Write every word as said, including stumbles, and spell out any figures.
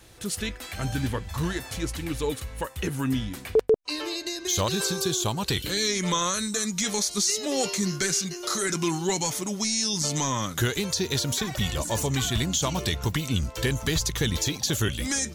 to stick and deliver great tasting results for every meal. Så er det tid til sommerdæk. Hey man, then give us the smoking best incredible rubber for the wheels, man. Kør ind til S M C Biler og få Michelin sommerdæk på bilen. Den bedste kvalitet selvfølgelig. Make